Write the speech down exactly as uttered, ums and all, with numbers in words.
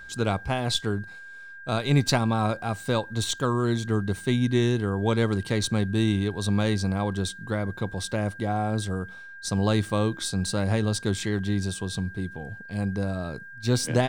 that I pastored, uh, anytime I, I felt discouraged or defeated or whatever the case may be, it was amazing. I would just grab a couple of staff guys or some lay folks and say, hey, let's go share Jesus with some people. And uh, just yeah.